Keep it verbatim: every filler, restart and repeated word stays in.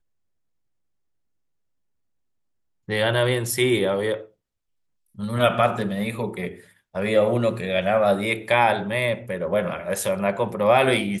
Le gana bien, sí, había, en una parte me dijo que había uno que ganaba diez k al mes, pero bueno, eso anda a comprobarlo y